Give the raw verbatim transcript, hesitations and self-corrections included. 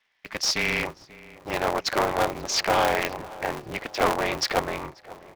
You could see, you know, what's going on in the sky, and, and you could tell rain's coming.